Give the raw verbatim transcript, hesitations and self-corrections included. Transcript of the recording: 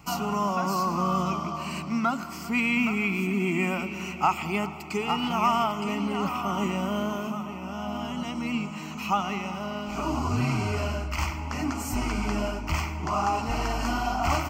مخفية أحيت كل عالم الحياة، عالم الحياة حورية إنسية وعليها